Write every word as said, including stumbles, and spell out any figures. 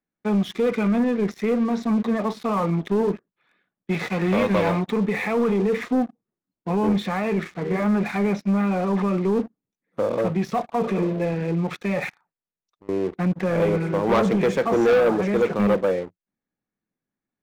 المشكلة كمان السير مثلًا ممكن يأثّر على الموتور، بيخلّيه آه يعني طبعًا. الموتور بيحاول يلفّه وهو إمم. مش عارف، فبيعمل حاجة اسمها overload آه. فبيسقّط ال المفتاح. إمم. فأنت أيوه، فهُم عشان برضه كده شكّوا إن بتأثّر هي على حاجات مشكلة كتير. كهربا يعني.